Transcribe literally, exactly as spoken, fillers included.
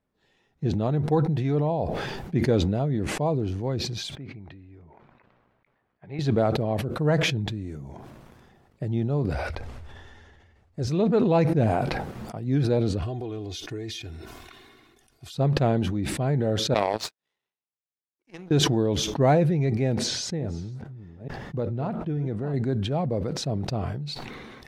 is not important to you at all, because now your Father's voice is speaking to you. And He's about to offer correction to you. And you know that. It's a little bit like that. I use that as a humble illustration. Sometimes we find ourselves in this world striving against sin, but not doing a very good job of it sometimes.